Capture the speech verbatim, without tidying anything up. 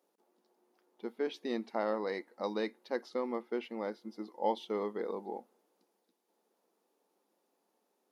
To fish the entire lake, a Lake Texoma fishing license is also available.